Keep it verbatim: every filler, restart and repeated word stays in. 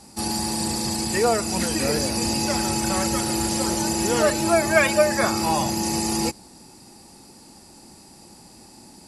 一个是控制节律，一个一个是这，一个是这啊。